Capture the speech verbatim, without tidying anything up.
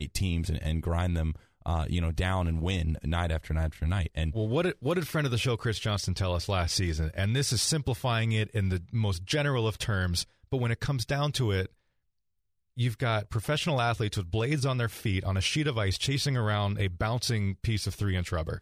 teams and, and grind them, uh, you know, down and win night after night after night. And well, what did, what did friend of the show Chris Johnston tell us last season? And this is simplifying it in the most general of terms, but when it comes down to it, you've got professional athletes with blades on their feet on a sheet of ice chasing around a bouncing piece of three-inch rubber.